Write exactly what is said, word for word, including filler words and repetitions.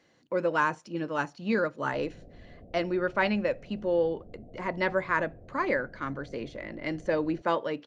or the last, you know, the last year of life, and we were finding that people had never had a prior conversation, and so we felt like